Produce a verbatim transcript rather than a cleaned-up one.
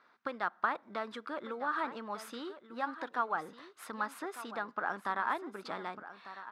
pendapat dan juga luahan emosi yang terkawal semasa sidang perantaraan berjalan.